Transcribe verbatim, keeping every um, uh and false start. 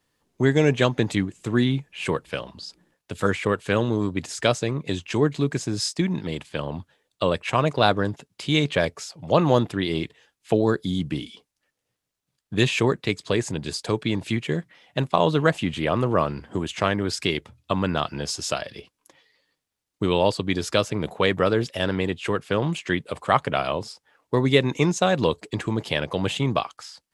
We're going to jump into three short films. The first short film we will be discussing is George Lucas's student-made film, Electronic Labyrinth T H X one one three eight four E B. This short takes place in a dystopian future and follows a refugee on the run who is trying to escape a monotonous society. We will also be discussing the Quay brothers' animated short film, Street of Crocodiles, where we get an inside look into a mechanical machine box.